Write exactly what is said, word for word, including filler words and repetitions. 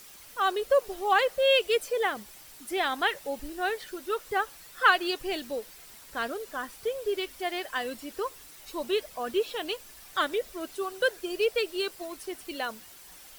আমি তো ভয় পেয়ে গেছিলাম যে আমার অভিনয়ের সুযোগটা হারিয়ে ফেলবো, কারণ কাস্টিং ডিরেক্টরের আয়োজিত ছবির অডিশনে আমি প্রচণ্ড দেরিতে গিয়ে পৌঁছেছিলাম।